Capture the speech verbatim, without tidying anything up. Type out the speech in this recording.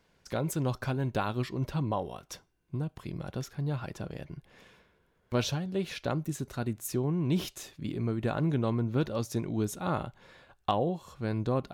Das Ganze noch kalendarisch untermauert. Na prima, das kann ja heiter werden. Wahrscheinlich stammt diese Tradition nicht, wie immer wieder angenommen wird, aus den U S A, auch wenn dort